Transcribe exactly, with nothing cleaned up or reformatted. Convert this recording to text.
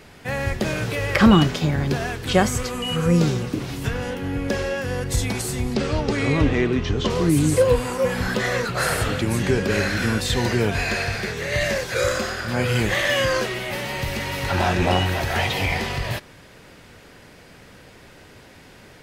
Come on, Karen. Just breathe. Come on, Haley. Just breathe. You're doing good, baby. You're doing so good. I'm right here. Come on, Mom. I'm right here.